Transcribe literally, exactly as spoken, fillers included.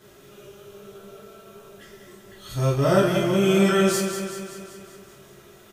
خبری میرسد